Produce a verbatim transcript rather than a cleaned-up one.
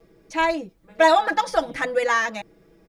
ใช่แปลว่ามันต้องส่งทันเวลาไง